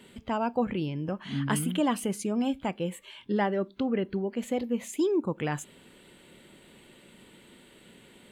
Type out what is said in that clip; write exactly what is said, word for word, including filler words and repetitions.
estaba corriendo. Uh-huh. Así que la sesión esta, que es la de octubre, tuvo que ser de cinco clases.